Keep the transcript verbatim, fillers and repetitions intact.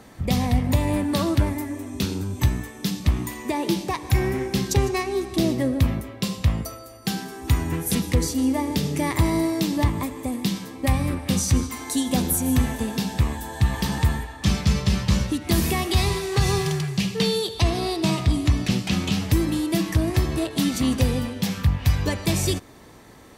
誰もが大胆じゃないけど少しは変わった私気がついて人影も見えない海のコテージで私